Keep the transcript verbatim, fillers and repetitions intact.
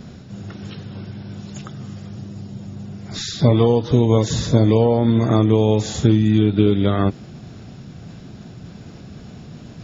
الصلاة والسلام على سيد العالمين